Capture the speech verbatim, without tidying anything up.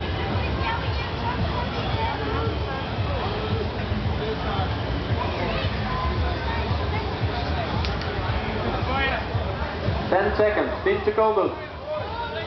ten seconds, tien seconden.